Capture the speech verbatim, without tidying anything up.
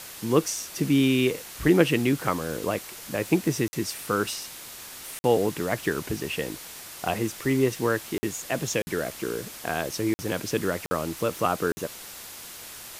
looks to be pretty much a newcomer. Like, I think this is his first full director position. Uh, his previous work is episode director. Uh, so he was an episode director on Flip Flappers.